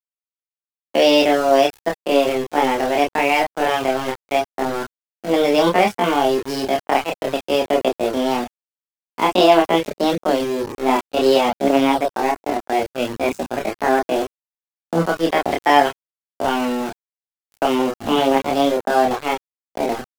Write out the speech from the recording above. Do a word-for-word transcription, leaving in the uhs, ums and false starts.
pero esto que, bueno, logré pagar fueron de unos préstamos, me dio un préstamo y, y los tarjetas de crédito que tenía hace ya bastante tiempo y la quería terminar de pagar, pero pues eso porque estaba que un poquito apretado con cómo iba saliendo todo el hogar, pero